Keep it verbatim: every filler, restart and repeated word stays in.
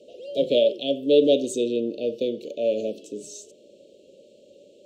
Okay, I've made my decision. I think I have to...